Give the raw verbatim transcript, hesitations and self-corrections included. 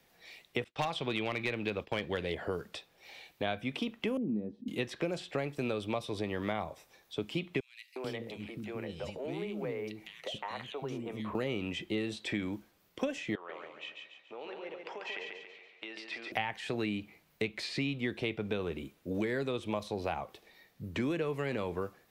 If possible, you want to get them to the point where they hurt. Now, if you keep doing this, it's going to strengthen those muscles in your mouth. So keep doing it, doing it, and keep doing it. The only way to actually improve range is to push your range. The only way to push it is to actually exceed your capability. Wear those muscles out. Do it over and over.